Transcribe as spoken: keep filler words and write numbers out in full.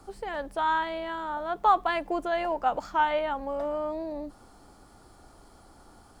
เสียใจอ่ะแล้วต่อไปกูจะอยู่กับใครอ่ะมึง